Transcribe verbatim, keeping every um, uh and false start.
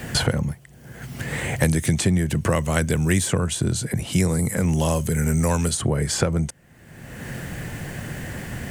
family, and to continue to provide them resources and healing and love in an enormous way. Seven